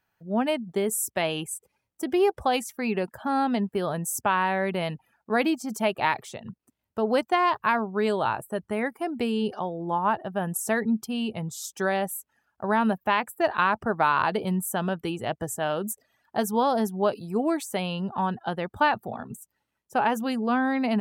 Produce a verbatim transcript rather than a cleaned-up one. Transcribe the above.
wanted this space to be a place for you to come and feel inspired and ready to take action. But with that, I realized that there can be a lot of uncertainty and stress around the facts that I provide in some of these episodes, as well as what you're seeing on other platforms. So as we learn and